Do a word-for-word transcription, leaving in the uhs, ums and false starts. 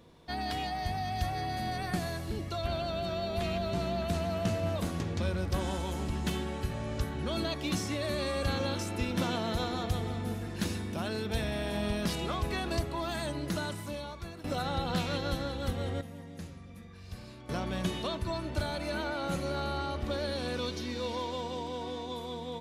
Perdón, no la quisiera lastimar. Tal vez lo que me cuentas sea verdad. Lamento contrariarla, pero yo